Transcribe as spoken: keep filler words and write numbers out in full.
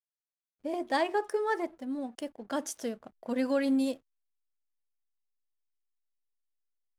え、大学までってもう結構ガチというか、ゴリゴリに。